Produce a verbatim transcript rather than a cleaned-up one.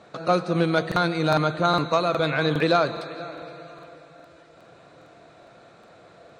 انتقلت من مكان إلى مكان طلبا عن العلاج،